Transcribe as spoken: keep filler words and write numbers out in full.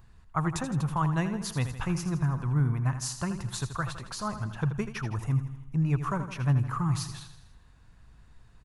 I returned to find Nayland Smith pacing about the room in that state of suppressed excitement habitual with him in the approach of any crisis.